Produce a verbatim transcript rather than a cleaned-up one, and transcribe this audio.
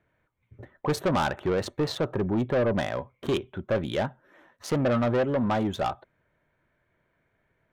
Questo marchio è spesso attribuito a Romeo, che, tuttavia, sembra non averlo mai usato.